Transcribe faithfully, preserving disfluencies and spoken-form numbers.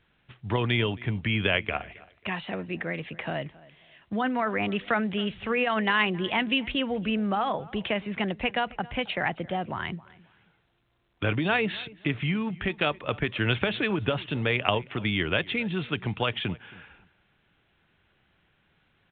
Broneal can be that guy. Gosh, that would be great if he could. One more, Randy, from the three oh nine. The M V P will be Mo because he's going to pick up a pitcher at the deadline. That'd be nice if you pick up a pitcher, and especially with Dustin May out for the year. That changes the complexion.